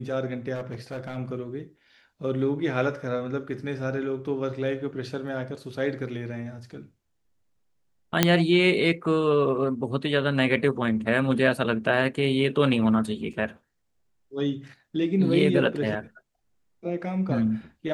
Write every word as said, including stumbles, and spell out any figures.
चार घंटे आप एक्स्ट्रा काम करोगे। और लोगों की हालत खराब, मतलब कितने सारे लोग तो वर्क लाइफ के प्रेशर में आकर सुसाइड कर ले रहे हैं आजकल। हाँ यार, ये एक अ, बहुत ही ज्यादा नेगेटिव पॉइंट है। मुझे ऐसा लगता है कि ये तो नहीं होना चाहिए। खैर, वही, लेकिन ये वही अब गलत है प्रेशर यार। है काम का, हम्म। कि